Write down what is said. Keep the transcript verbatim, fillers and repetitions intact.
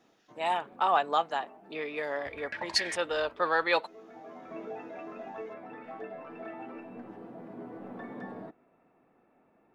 Yeah. Oh, I love that. You're you're you're preaching to the proverbial